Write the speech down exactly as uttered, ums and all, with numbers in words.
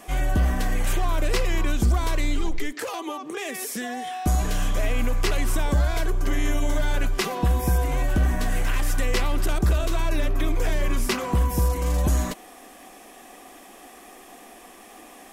Try to hit us right and you can come up missing. Ain't no place I'd rather be a radical. I stay on top cause I let them haters know.